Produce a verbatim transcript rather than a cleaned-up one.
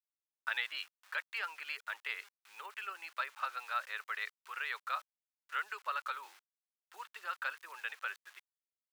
అనేది గట్టి అంగిలి అంటే నోటిలోని పైభాగంగా ఏర్పడే పుర్రె యొక్క రెండు పలకలు పూర్తిగా కలిసి ఉండని పరిస్థితి.